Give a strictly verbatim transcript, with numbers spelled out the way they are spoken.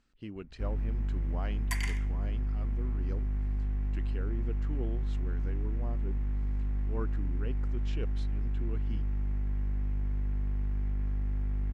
He would tell him to wind the twine on the reel, to carry the tools where they were wanted, or to rake the chips into a heap.